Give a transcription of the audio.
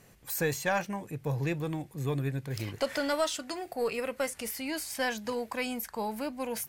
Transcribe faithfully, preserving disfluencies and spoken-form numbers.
всеосяжну і поглиблену зону вільної торгівлі. Тобто, на вашу думку, Європейський Союз все ж до українського вибору